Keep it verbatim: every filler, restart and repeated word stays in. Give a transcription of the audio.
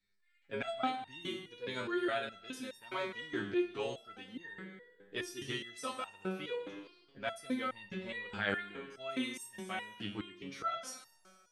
And that might be, depending on where you're at in the business, that might be your big goal for the year, is to get yourself out of the field. And that's going to go hand in hand with hiring new employees and finding people you can trust.